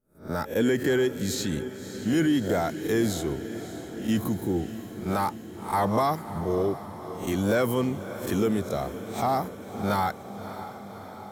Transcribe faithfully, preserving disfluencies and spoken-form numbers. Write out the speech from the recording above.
na elekere isii mmiri ga-ezo. Ikuku na-agba bụ eleven kilomita. Ha na